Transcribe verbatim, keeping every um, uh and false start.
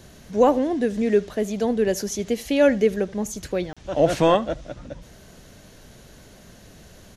Boiron, devenu le président de la société Féol Développement Citoyen. Enfin,